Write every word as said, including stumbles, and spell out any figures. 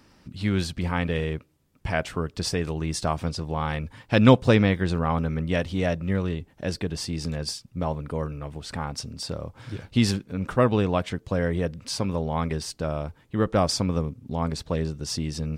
He was behind a patchwork, to say the least, offensive line, had no playmakers around him, and yet he had nearly as good a season as Melvin Gordon of Wisconsin. So yeah. he's an incredibly electric player. He had some of the longest, uh, he ripped off some of the longest plays of the season.